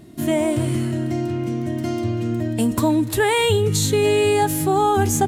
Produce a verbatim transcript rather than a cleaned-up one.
Encontrei em ti a força